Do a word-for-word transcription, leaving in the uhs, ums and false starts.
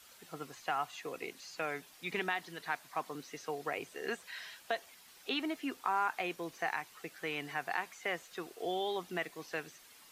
because of a staff shortage. So you can imagine the type of problems this all raises. But even if you are able to act quickly and have access to all of the medical service